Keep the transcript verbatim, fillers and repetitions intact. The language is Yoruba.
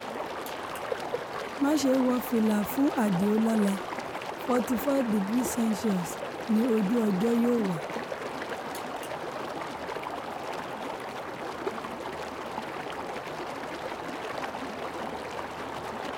Máṣe wọ fìlà fún Àdìó lọ́la, forty-five degrees Celsius ni ojú ọjọ́ yóò wà.